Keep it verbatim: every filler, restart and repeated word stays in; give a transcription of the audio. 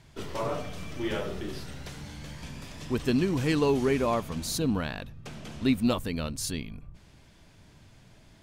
This product, we are the beast. With the new Halo radar from Simrad, leave nothing unseen.